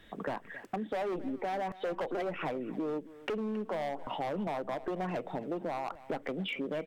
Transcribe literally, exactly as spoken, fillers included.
嘅。咁所以而家咧，稅局咧係要經過海外嗰邊咧，係同呢個入境處咧